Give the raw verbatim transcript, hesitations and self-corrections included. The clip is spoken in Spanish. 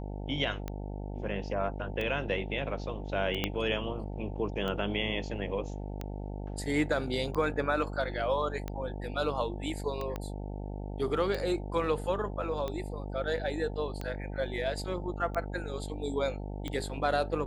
y ya. Diferencia bastante grande, ahí tienes razón. O sea, ahí podríamos incursionar también en ese negocio. Sí, también con el tema de los cargadores, con el tema de los audífonos. Yo creo que eh, con los forros para los audífonos, que ahora hay de todo. O sea, en realidad eso es otra parte del negocio muy buena y que son baratos los